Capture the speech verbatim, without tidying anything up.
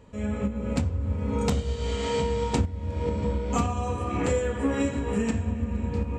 of everything.